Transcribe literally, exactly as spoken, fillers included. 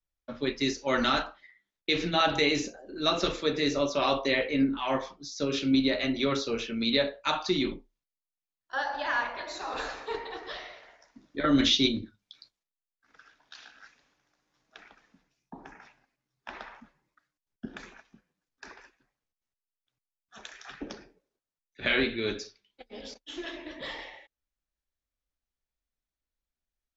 Footies or not. If not, there's lots of footies also out there in our social media and your social media. Up to you. Uh, yeah, I can show. You're a machine. Very good.